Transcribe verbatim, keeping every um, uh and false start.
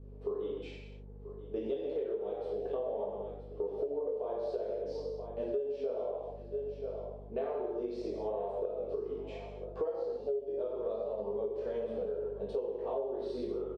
for each. The indicator lights will come on for four to five seconds and then shut off. Now release the on-off button for each. Press and hold the upper button on the remote transmitter until the collar receiver